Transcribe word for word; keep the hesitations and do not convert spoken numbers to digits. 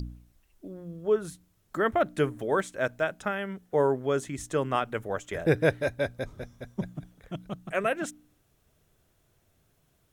was Grandpa divorced at that time, or was he still not divorced yet? And I just,